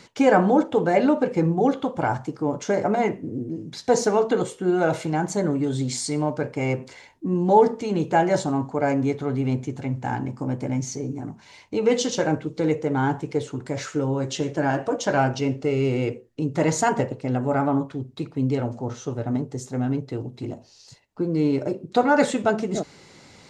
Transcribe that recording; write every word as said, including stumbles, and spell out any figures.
che era molto bello perché molto pratico. Cioè, a me mh, spesse volte lo studio della finanza è noiosissimo perché molti in Italia sono ancora indietro di venti trenta anni, come te la insegnano. Invece c'erano tutte le tematiche sul cash flow, eccetera. E poi c'era gente interessante perché lavoravano tutti, quindi era un corso veramente estremamente utile. Quindi eh, tornare sui banchi di scuola.